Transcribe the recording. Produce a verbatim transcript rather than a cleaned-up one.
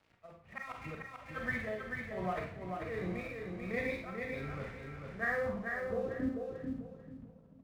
of countless everyday people like many, many, many, nerve, nerve,